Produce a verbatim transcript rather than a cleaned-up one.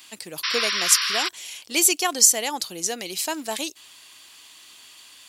que leurs collègues masculins, les écarts de salaire entre les hommes et les femmes varient